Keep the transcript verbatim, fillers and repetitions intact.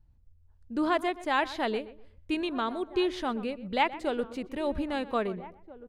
দুহাজার চার সালে তিনি মামুট্টির সঙ্গে ব্ল্যাক চলচ্চিত্রে অভিনয় করেন।